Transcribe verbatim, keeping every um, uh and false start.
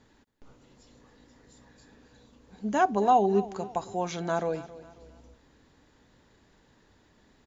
да была улыбка похожа нарой